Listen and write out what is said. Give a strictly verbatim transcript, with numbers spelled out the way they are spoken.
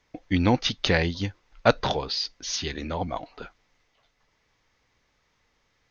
Une antiquaille atroce si elle est normande.